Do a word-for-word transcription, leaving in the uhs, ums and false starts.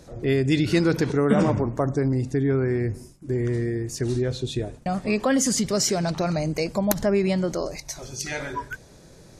eh, dirigiendo este programa por parte del Ministerio de, de Seguridad Social. ¿Cuál es su situación actualmente? ¿Cómo está viviendo todo esto?